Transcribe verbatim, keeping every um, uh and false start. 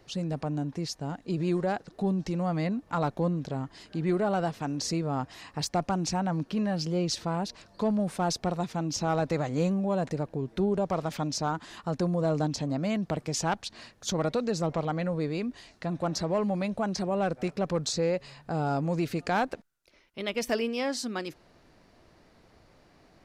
ser independentista i viure contínuament a la contra, i viure a la defensiva, estar pensant en quines lleis fas, com ho fas per defensar la teva llengua, la teva cultura, per defensar el teu model d'ensenyament, perquè saps, sobretot des del Parlament ho vivim, que en qualsevol moment, qualsevol article pot ser eh, modificat. En aquesta línia es manifesta